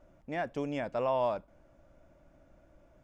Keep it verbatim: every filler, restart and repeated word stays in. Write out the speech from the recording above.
เนี่ยจูเนียร์ตลอด